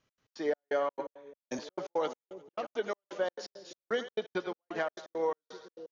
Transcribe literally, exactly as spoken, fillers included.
C I O, and so forth, up to North Face, sprinted to the White House doors,